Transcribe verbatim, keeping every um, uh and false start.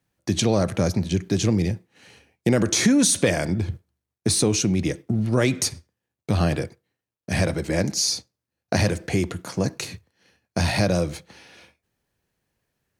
digital advertising, digital, digital media. Your number two spend is social media, right behind it, ahead of events, ahead of pay-per-click, ahead of